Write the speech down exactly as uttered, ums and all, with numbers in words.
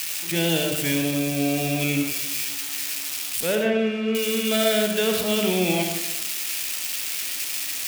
كافرون فلما دخلوا